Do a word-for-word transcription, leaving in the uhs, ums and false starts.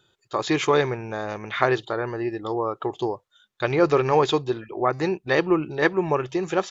تقصير شويه من آه، من حارس بتاع ريال مدريد اللي هو كورتوا. كان يقدر ان هو يصد ال... وبعدين لعب له لعب له مرتين في نفس